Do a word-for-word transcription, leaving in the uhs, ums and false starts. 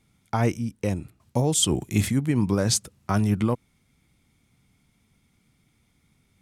I E N. Also, if you've been blessed and you'd love